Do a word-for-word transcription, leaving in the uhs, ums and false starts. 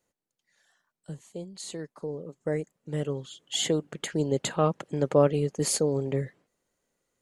A thin circle of bright metals showed between the top and the body of the cylinder.